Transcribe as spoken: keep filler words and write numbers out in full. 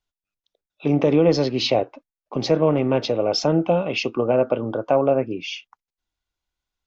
L'interior és esguixat, conserva una imatge de la santa aixoplugada per un retaule de guix.